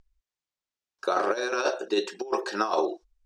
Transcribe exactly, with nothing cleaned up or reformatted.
Carrera de Tburknau